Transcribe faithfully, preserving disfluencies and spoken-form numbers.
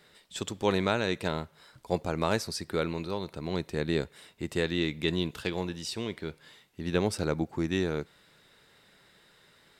surtout pour les mâles, avec un grand palmarès. On sait que Almanzor, notamment, était allé, euh, était allé gagner une très grande édition et que, évidemment, ça l'a beaucoup aidé. Euh.